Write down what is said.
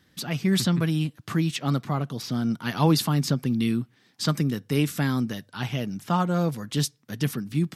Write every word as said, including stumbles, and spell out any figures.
I hear somebody preach on the prodigal son, I always find something new, something that they found that I hadn't thought of, or just a different viewpoint.